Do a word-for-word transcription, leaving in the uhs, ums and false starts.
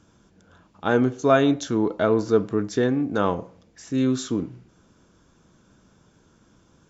I am flying to Azerbaijan now See you soon